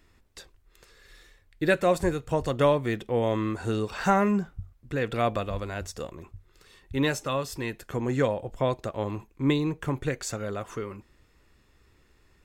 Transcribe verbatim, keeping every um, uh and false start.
I detta avsnittet pratar David om hur han blev drabbad av en ätstörning. I nästa avsnitt kommer jag att prata om min komplexa relation.